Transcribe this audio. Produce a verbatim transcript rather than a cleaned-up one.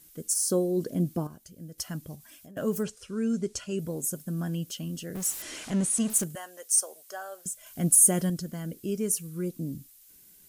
that sold and bought in the temple, and overthrew the tables of the money changers, and the seats of them that sold doves, and said unto them, It is written,